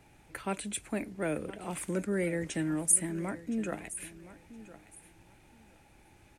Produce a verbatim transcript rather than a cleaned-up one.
Cottage Point Road off Liberator General San Martin Drive.